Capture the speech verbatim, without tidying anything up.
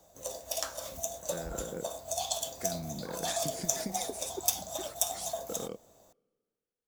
آه كان